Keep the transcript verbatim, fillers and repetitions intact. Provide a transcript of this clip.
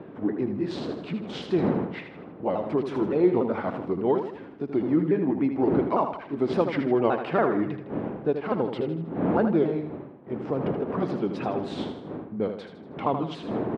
We're in this acute stage. While threats were made on behalf of the North that the Union would be broken up if assumption were not carried, that Hamilton, one day, in front of the President's house, met Thomas